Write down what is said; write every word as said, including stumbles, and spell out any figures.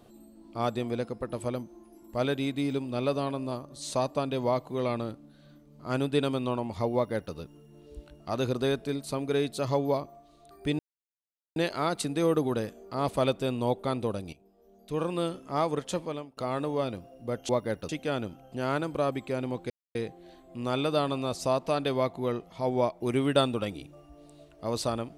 ആദ്യം വിലക്കപ്പെട്ട ഫലം പല രീതിയിലും നല്ലതാണെന്ന സാത്താൻ്റെ വാക്കുകളാണ് അനുദിനമെന്നോണം ഹവ്വ കേട്ടത്. അത് ഹൃദയത്തിൽ സംഗ്രഹിച്ച ഹവ്വ പിന്നെ ആ ചിന്തയോടുകൂടെ ആ ഫലത്തെ നോക്കാൻ തുടങ്ങി. തുടർന്ന് ആ വൃക്ഷഫലം കാണുവാനും ഭക്ഷിക്കാനും ജ്ഞാനം പ്രാപിക്കാനുമൊക്കെ നല്ലതാണെന്ന സാത്താൻ്റെ വാക്കുകൾ ഹവ്വ ഉരുവിടാൻ തുടങ്ങി. അവസാനം